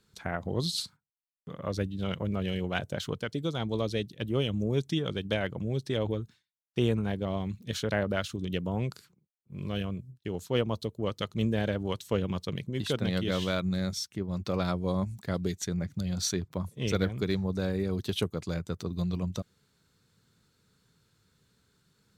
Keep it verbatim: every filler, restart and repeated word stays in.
há-hoz, az egy nagyon jó váltás volt. Tehát igazából az egy, egy olyan multi, az egy belga multi, ahol tényleg a, és ráadásul ugye bank, nagyon jó folyamatok voltak, mindenre volt folyamat, amik működnek. Isteni governance ki van találva, a ká bé cé-nek nagyon szép a igen. szerepköri modellje, úgyhogy sokat lehetett ott gondolom.